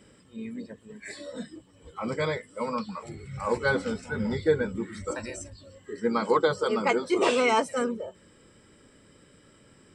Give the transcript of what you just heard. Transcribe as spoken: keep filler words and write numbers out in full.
ఏమీ చెప్పలేదు. అందుకనే గమనింటున్నాను. అవకాశం ఇస్తే మీకే నేను చూపిస్తాను. మీరు నాకు ఓటేస్తాను, నాకు తెలుసు.